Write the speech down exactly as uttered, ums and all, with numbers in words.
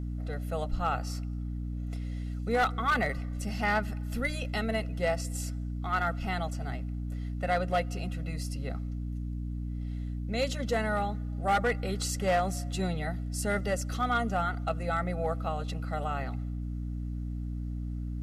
Doctor Philip Haas. We are honored to have three eminent guests on our panel tonight that I would like to introduce to you. Major General Robert H. Scales, Junior served as Commandant of the Army War College in Carlisle.